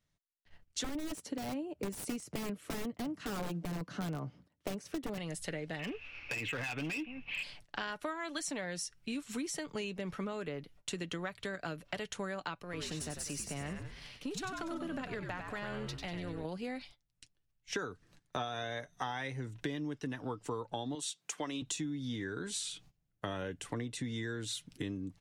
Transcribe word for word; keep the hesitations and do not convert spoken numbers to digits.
Joining us today is C-SPAN friend and colleague Ben O'Connell. Thanks for joining us today, Ben. Thanks for having me. Uh, for our listeners, you've recently been promoted to the Director of Editorial Operations at C-SPAN. Can you talk a little bit about your background and your role here? Sure. Uh, I have been with the network for almost twenty-two years. Uh, twenty-two years in